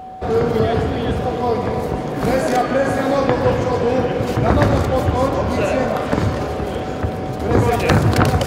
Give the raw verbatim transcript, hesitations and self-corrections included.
Spokojnie. Presja, presja nogą do przodu. Na nogę podchodź, nic nie ma. Presja, presja.